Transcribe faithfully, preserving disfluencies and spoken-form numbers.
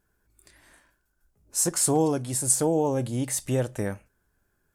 Сексологи, социологи, эксперты